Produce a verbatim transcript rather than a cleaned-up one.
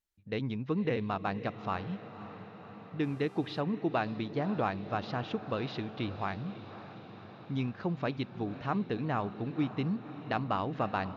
để những vấn đề mà bạn gặp phải. Đừng để cuộc sống của bạn bị gián đoạn và sa sút bởi sự trì hoãn. Nhưng không phải dịch vụ thám tử nào cũng uy tín, đảm bảo và bạn